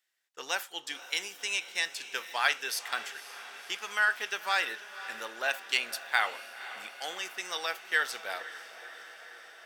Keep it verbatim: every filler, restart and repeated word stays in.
The left will do anything it can to divide this country. Keep America divided, and the left gains power. And the only thing the left cares about